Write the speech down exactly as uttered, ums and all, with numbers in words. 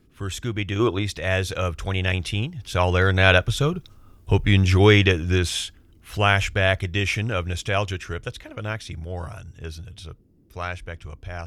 for Scooby-Doo, at least as of twenty nineteen. It's all there in that episode. Hope you enjoyed this flashback edition of Nostalgia Trip. That's kind of an oxymoron, isn't it? It's a flashback to a past